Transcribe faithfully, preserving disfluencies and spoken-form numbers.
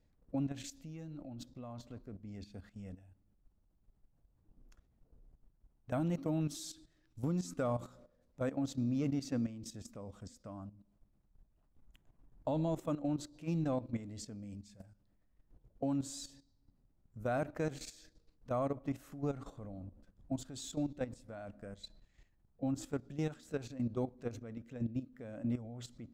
Ondersteun ons plaaslike besighede. Dan het ons Woensdag by ons mediese mense stil gestaan. Almal van ons ken dalk mediese mense. Ons werkers daar op die voorgrond, ons gesondheidswerkers, ons verpleegsters en dokters by die klinieke, in die hospitale,